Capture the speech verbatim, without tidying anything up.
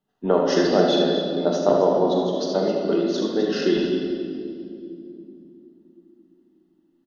No, przyznaj się, nastawał wodząc ustami po jej cudnej szyi.